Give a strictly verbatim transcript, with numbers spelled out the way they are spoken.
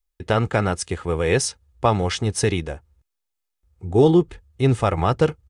Капитан канадских вэ вэ эс, помощница Рида. Голубь, информатор,